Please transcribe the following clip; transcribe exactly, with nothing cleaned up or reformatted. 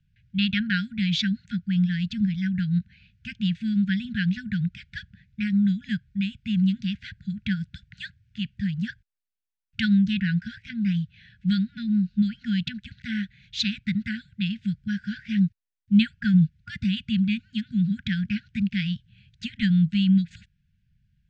Để đảm bảo đời sống và quyền lợi cho người lao động, các địa phương và Liên đoàn Lao động các cấp đang nỗ lực để tìm những giải pháp hỗ trợ tốt nhất, kịp thời nhất. Trong giai đoạn khó khăn này, vẫn mong mỗi người trong chúng ta sẽ tỉnh táo để vượt qua khó khăn. Nếu cần, có thể tìm đến những nguồn hỗ trợ đáng tin cậy, chứ đừng vì một phút